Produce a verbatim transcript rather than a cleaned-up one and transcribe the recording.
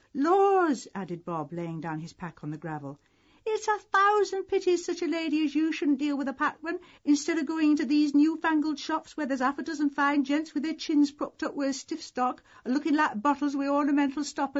"Laws," added Bob, laying down his pack on the gravel, "it's a thousand pities such a lady as you shouldn't deal with a packman instead of going into these new-fangled shops where there's half a dozen fine gents with their chins propped up with a stiff stock and looking like bottles with ornamental stoppers.